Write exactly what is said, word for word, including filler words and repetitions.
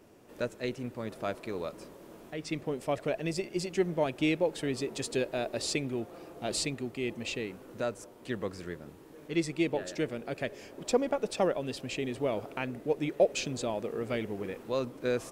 That's eighteen point five kilowatts. eighteen point five kilowatts. And is it is it driven by a gearbox, or is it just a, a single uh, single geared machine? That's gearbox driven. It is a gearbox yeah, yeah. driven. Okay. Well, tell me about the turret on this machine as well, and what the options are that are available with it. Well, uh,